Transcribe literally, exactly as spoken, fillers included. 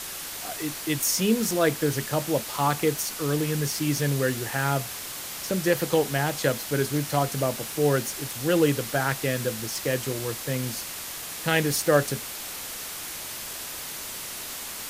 Uh, it, it seems like there's a couple of pockets early in the season where you have some difficult matchups, but as we've talked about before, it's it's really the back end of the schedule where things kind of start to